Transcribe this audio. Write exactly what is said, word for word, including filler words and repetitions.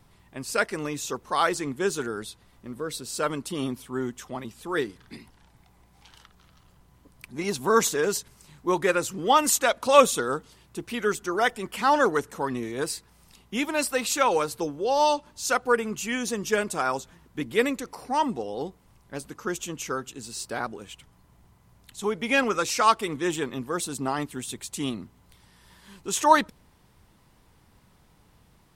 And secondly, surprising visitors in verses seventeen through twenty-three. These verses will get us one step closer to Peter's direct encounter with Cornelius, even as they show us the wall separating Jews and Gentiles beginning to crumble as the Christian church is established. So we begin with a shocking vision in verses nine through sixteen. The story